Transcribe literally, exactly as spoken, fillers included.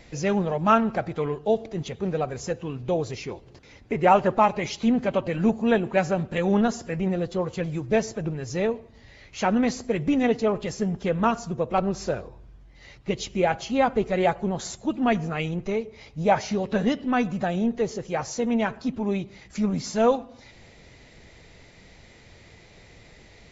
Dumnezeu în Roman, capitolul opt, începând de la versetul douăzeci și opt. Pe de altă parte știm că toate lucrurile lucrează împreună spre binele celor ce îl iubesc pe Dumnezeu, și anume spre binele celor ce sunt chemați după planul Său. Căci pe aceea pe care i-a cunoscut mai dinainte, i-a și hotărât mai dinainte să fie asemenea chipului Fiului Său,